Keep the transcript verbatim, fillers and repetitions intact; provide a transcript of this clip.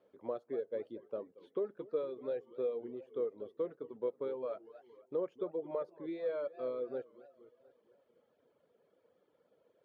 В Москве какие-то там столько-то, значит, уничтожено, столько-то БПЛА. Но вот чтобы в Москве, значит,